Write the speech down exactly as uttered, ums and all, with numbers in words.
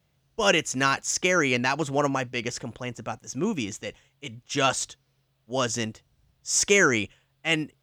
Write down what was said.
but it's not scary. And that was one of my biggest complaints about this movie, is that it just wasn't scary. And